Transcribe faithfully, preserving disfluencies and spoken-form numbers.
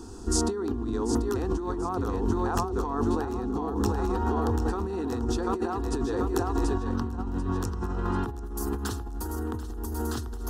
steering wheel, Android Auto, Android Apple CarPlay, and more. Play and more. Come in and check it out today. Check it out today.